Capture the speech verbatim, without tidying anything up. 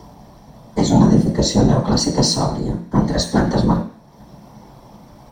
És una edificació neoclàssica sòbria, amb tres plantes